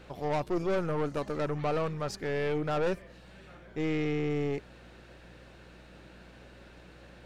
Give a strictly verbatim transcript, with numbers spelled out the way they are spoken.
No juego a fútbol, no he vuelto a tocar un balón más que una vez y